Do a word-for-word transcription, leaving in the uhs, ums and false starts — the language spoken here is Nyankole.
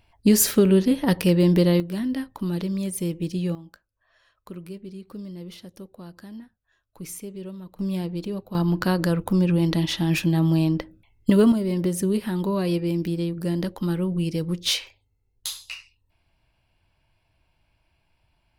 Yusufu Lule akebembera Uganda kumara emyezi ebiri yonka kuruga ebiri ikumi na bishatu okwakana kuhisa ebiro makumi abiri okwamukaaga rukumi rwenda nshanju na mwenda. Niwe mwebembezi w'eihanga owayebembeire Uganda kumara obwire bukye.